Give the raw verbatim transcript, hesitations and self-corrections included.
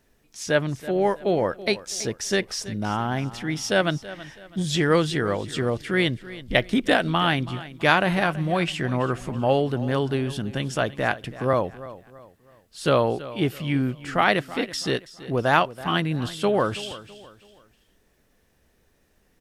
seven four or eight six six, nine three seven, zero zero zero three. And yeah, keep that in mind. You've got to have moisture in order for mold and mildews and things like that to grow. So if you try to fix it without finding the source,